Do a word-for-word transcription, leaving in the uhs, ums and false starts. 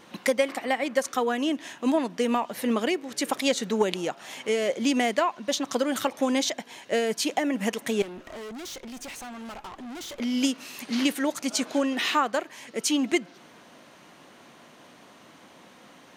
كذلك على عدة قوانين منظمة في المغرب واتفاقيات دولية. لماذا؟ باش نقدروا نخلقوا نشأ تيامن بهذه القيم، نشأ اللي تحترم المرأة، نشأ اللي اللي في الوقت اللي تيكون حاضر تينبذ